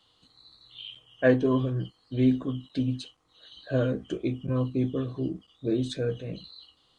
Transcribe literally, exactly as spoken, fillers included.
I told him we could teach her to ignore people who waste her time.